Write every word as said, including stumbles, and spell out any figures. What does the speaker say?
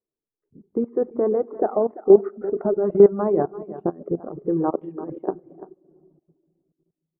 Dies ist der letzte Aufruf für Passagier Meier, schallt es aus dem Lautsprecher.